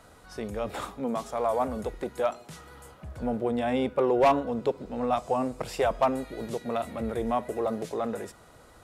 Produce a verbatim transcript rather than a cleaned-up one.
sehingga memaksa lawan untuk tidak mempunyai peluang untuk melakukan persiapan untuk menerima pukulan-pukulan dari